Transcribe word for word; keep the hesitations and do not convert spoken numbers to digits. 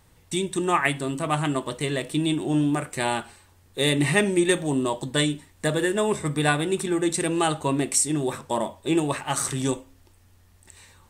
diintu noocay doontaba ha noqotay laakiin nin uun markaa hamile buu noqday dabadeedna wuxuu bilaabay ninkii loo dhihi jiray Malcolm X inuu wax qoro inuu wax akhriyo